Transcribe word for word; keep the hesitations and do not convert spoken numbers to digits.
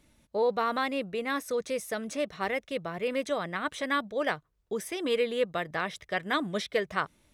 Obama ने बिना सोचे समझे भारत के बारे में जो अनाप शनाप बोला उसे मेरे लिए बर्दाश्त करना मुश्किल था।